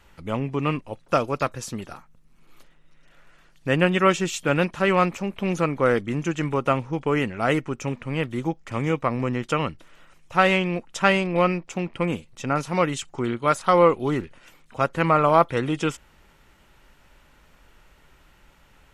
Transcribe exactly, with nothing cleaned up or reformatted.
명분은 없다고 답했습니다. 내년 일월 실시되는 타이완 총통선거의 민주진보당 후보인 라이 부총통의 미국 경유 방문 일정은 타잉, 차잉원 총통이 지난 삼월 이십구일과 사월 오일 과테말라와 벨리즈